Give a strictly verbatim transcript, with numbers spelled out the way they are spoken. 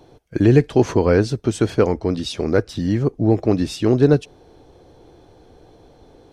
L'électrophorèse peut se faire en conditions natives ou en conditions dénaturées.